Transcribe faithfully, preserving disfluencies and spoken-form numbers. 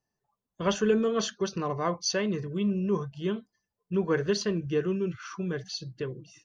ɣas ulamma aseggas n ṛebɛa u tesɛin d win n uheggi n ugerdas aneggaru n unekcum ar tesdawit.